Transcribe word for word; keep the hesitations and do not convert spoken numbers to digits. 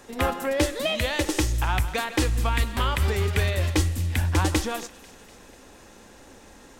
Yes, I've got to find my baby. I just